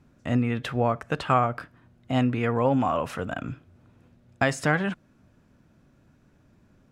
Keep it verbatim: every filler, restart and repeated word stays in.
and needed to walk the talk and be a role model for them. I started